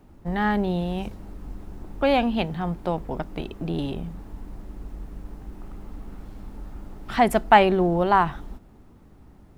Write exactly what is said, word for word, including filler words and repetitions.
หน้านี้ก็ยังเห็นทำตัวปกติดีใครจะไปรู้ล่ะ